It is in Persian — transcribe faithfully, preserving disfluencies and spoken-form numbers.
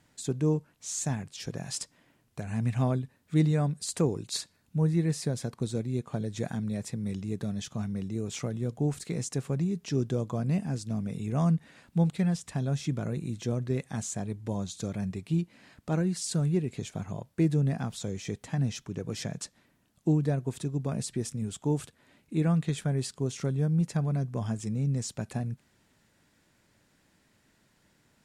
بیست و دو سرد شده است. در همین حال ویلیام ستولتز مدیر سیاستگذاری کالج امنیت ملی دانشگاه ملی استرالیا گفت که استفاده جداگانه از نام ایران ممکن است تلاشی برای ایجاد اثر بازدارندگی برای سایر کشورها بدون افزایش تنش بوده باشد. او در گفتگو با اس بی اس نیوز گفت ایران کشوری است که استرالیا می‌تواند با هزینه نسبتاً